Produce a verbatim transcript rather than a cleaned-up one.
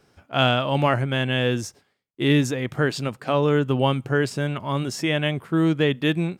Uh, Omar Jimenez is a person of color. The one person on the C N N crew they didn't